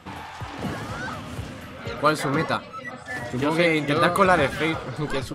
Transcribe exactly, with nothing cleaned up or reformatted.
¿Cuál es su meta? Supongo que intentar colar el fake, que es